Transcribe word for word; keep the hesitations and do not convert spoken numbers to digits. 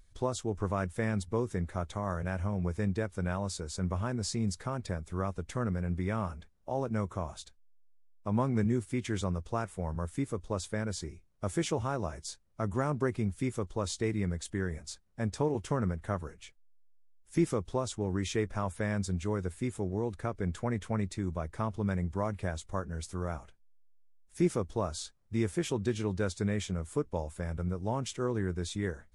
Plus will provide fans both in Qatar and at home with in-depth analysis and behind-the-scenes content throughout the tournament and beyond, all at no cost. Among the new features on the platform are FIFA Plus Fantasy, official highlights, a groundbreaking FIFA Plus Stadium experience, and total tournament coverage. FIFA Plus will reshape how fans enjoy the FIFA World Cup in twenty twenty-two by complementing broadcast partners throughout. FIFA Plus, the official digital destination of football fandom that launched earlier this year,